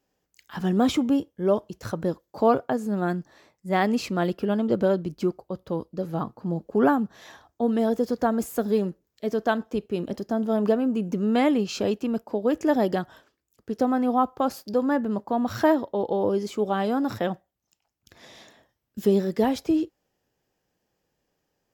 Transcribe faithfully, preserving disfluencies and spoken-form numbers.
אבל משהו בי לא התחבר כל הזמן. זה היה נשמע לי כאילו אני מדברת בדיוק אותו דבר כמו כולם. אומרת את אותם מסרים, את אותם טיפים, את אותם דברים. גם אם נדמה לי שהייתי מקורית לרגע, פתאום אני רואה פוסט דומה במקום אחר, או, או איזשהו רעיון אחר. והרגשתי